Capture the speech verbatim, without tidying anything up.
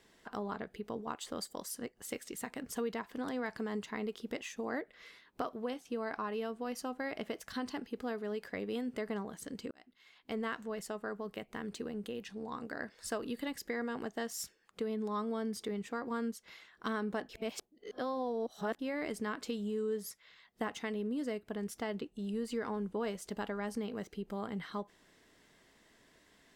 a lot of people watch those full sixty seconds. So we definitely recommend trying to keep it short. But with your audio voiceover, if it's content people are really craving, they're going to listen to it. And that voiceover will get them to engage longer. So you can experiment with this, doing long ones, doing short ones. Um, but here is not to use that trendy music, but instead use your own voice to better resonate with people and help